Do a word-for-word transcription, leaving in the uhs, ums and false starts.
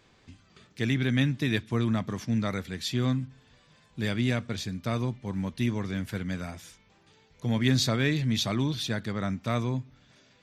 que libremente y después de una profunda reflexión le había presentado por motivos de enfermedad. Como bien sabéis, mi salud se ha quebrantado